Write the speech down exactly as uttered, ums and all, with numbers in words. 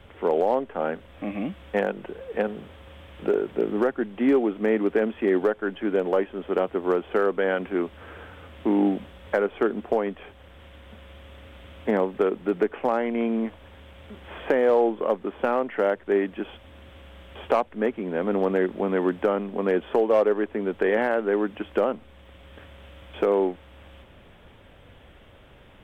for a long time, mm-hmm. and and the, the the record deal was made with M C A Records, who then licensed it out to Varese Sarabande, who who at a certain point, you know, the the declining sales of the soundtrack, they just stopped making them, and when they when they were done, when they had sold out everything that they had, they were just done. So